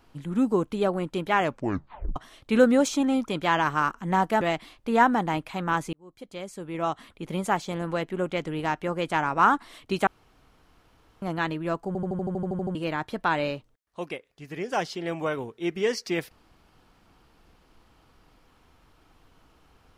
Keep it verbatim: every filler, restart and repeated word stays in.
လူလူကိုတရားဝင်တင်ပြတဲ့ပွဲဒီလိုမျိုးရှင်းလင်းတင်ပြတာဟာအနာဂတ်တရားမှန်တိုင်းခိုင်မာစေဖို့ဖြစ်တယ်ဆိုပြီးတော့ဒီသတင်းစာရှင်းလင်းပွဲပြုလုပ်တဲ့သူတွေကပြောခဲ့ကြတာပါဒီကြောင့်ငန်ကနေပြီးတော့ကိုနေခဲ့တာဖြစ်ပါတယ်ဟုတ်ကဲ့ဒီသတင်းစာရှင်းလင်းပွဲကို A B S T F